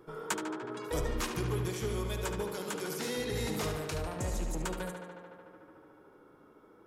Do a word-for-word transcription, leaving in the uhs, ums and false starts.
Depois deixou eu meter a boca no teu silicone. Ela mexe com meu pé.